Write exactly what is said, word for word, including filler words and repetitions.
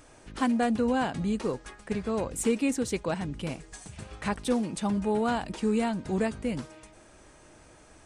한반도와 미국 그리고 세계 소식과 함께 각종 정보와 교양, 오락 등